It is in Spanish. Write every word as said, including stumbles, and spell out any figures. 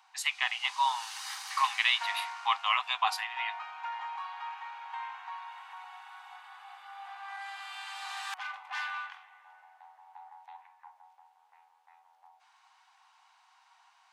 se encariñe con, con Greyjoy por todo lo que pasó y vivió.